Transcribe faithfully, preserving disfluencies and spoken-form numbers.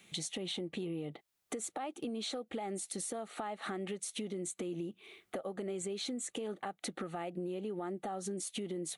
registration period. Despite initial plans to serve five hundred students daily, the organization scaled up to provide nearly one thousand students